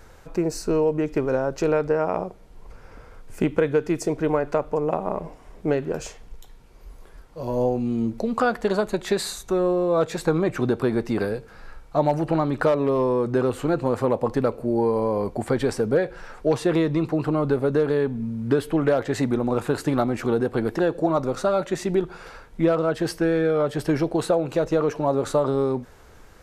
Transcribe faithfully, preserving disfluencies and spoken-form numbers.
Atins obiectivele acelea de a fi pregătiți în prima etapă la Mediaș. Um, cum caracterizați acest, aceste meciuri de pregătire? Am avut un amical de răsunet, mă refer la partida cu, cu F C S B, o serie din punctul meu de vedere destul de accesibilă, mă refer strict la meciurile de pregătire, cu un adversar accesibil, iar aceste, aceste jocuri s-au încheiat iarăși cu un adversar